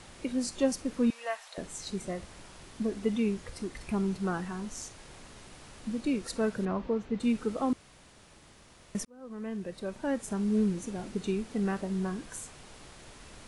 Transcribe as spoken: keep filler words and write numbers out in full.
"It was just before you left us," she said, "that the Duke took to coming to my house." The Duke spoken of was the Duke of Om. I well remembered to have heard some rumours about the Duke and Madame Max.